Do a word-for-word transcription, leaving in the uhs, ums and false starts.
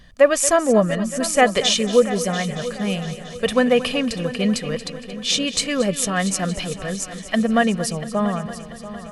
There was some woman who said that she would resign her claim, but when they came to look into it, she too had signed some papers, and the money was all gone.